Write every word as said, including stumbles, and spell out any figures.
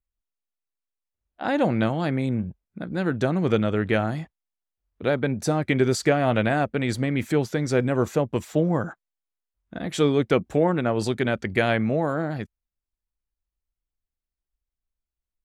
I don't know, I mean, I've never done it with another guy. But I've been talking to this guy on an app and he's made me feel things I'd never felt before. I actually looked up porn and I was looking at the guy more. I